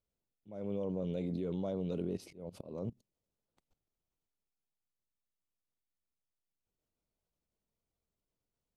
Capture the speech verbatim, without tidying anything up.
Maymun ormanına gidiyorum. Maymunları besliyorum falan.